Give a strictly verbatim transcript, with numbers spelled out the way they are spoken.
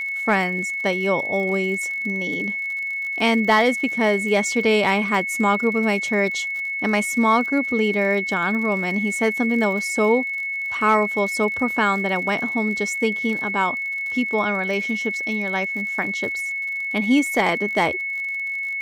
friends that you'll always need. And that is because yesterday I had small group with my church, and my small group leader, John Roman, he said something that was so powerful, so profound, that I went home just thinking about people and relationships in your life and friendships. And he said that